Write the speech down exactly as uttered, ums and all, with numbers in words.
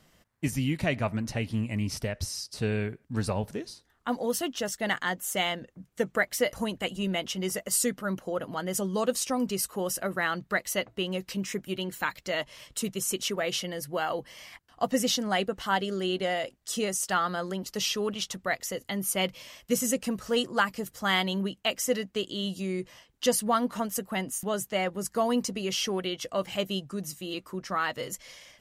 Is the U K government taking any steps to resolve this? I'm also just going to add, Sam, the Brexit point that you mentioned is a super important one. There's a lot of strong discourse around Brexit being a contributing factor to this situation as well. Opposition Labour Party leader Keir Starmer linked the shortage to Brexit and said, this is a complete lack of planning. We exited the E U. Just one consequence was there was going to be a shortage of heavy goods vehicle drivers.